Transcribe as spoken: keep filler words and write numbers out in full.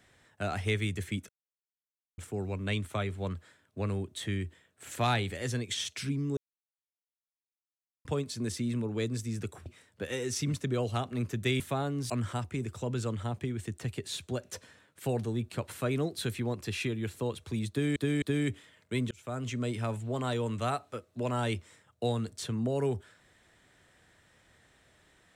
uh, a heavy defeat. four one nine five one one oh two five. It is an extremely points in the season where Wednesday's the qu- but it seems to be all happening today. Fans unhappy, the club is unhappy with the ticket split for the League Cup final. So if you want to share your thoughts, please do do do Rangers fans, you might have one eye on that, but one eye on tomorrow.